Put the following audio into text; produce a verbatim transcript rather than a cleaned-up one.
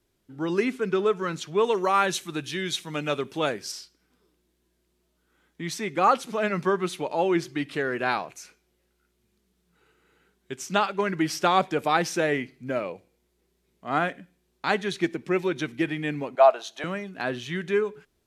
relief and deliverance will arise for the Jews from another place. You see, God's plan and purpose will always be carried out. It's not going to be stopped if I say no. All right? I just get the privilege of getting in what God is doing, as you do.